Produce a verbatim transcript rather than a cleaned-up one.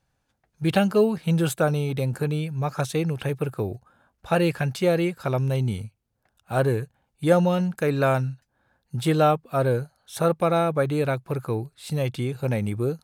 बिथांखौ हिंदुस्तानी देंखोनि माखासे नुथायफोरखौ फारिखान्थियारि खालामनायनि, आरो यमन कल्याण, जिलाफ आरो सरपाड़ा बायदि रागफोरखौ सिनायथि होनायनिबो